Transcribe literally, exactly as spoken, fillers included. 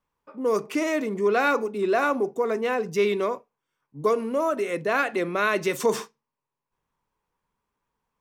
no keeri njulaagu ɗi laamu kolonial jeyno gonnooɗe e daaɗe maaje fof